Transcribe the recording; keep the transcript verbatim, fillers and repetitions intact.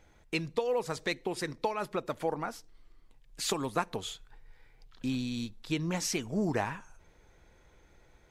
en todos los aspectos, en todas las plataformas, son los datos. Y ¿quién me asegura